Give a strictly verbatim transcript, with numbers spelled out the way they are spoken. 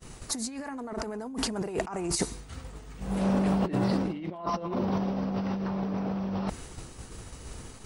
ശുചീകരണം നടത്തുമെന്നും മുഖ്യമന്ത്രി അറിയിച്ചു. ഈ മാസം